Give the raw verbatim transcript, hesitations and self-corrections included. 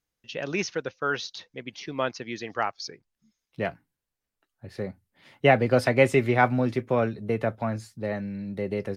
at least for the first maybe two months of using Prophecy. Yeah, I see. Yeah, because I guess if you have multiple data points, then the data